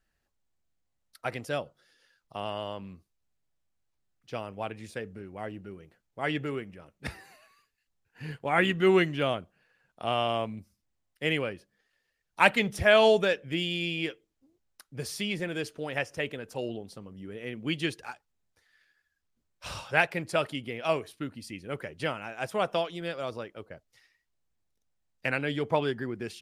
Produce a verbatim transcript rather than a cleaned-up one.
I can tell. Um, John, why did you say boo? Why are you booing? Why are you booing, John? Why are you booing, John? Um, anyways, I can tell that the the season at this point has taken a toll on some of you. And we just I, – that Kentucky game. Oh, spooky season. Okay, John, I, that's what I thought you meant, but I was like, okay. And I know you'll probably agree with this.